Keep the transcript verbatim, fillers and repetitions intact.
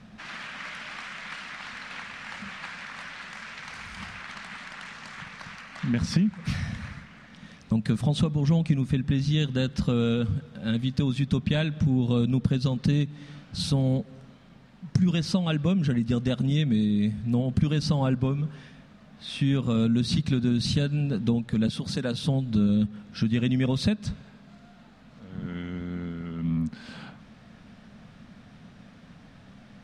Merci. Donc François Bourgeon qui nous fait le plaisir d'être euh, invité aux Utopiales pour euh, nous présenter son plus récent album, j'allais dire dernier, mais non, plus récent album sur euh, le cycle de Sienne, donc La Source et la Sonde, euh, je dirais numéro sept. Euh...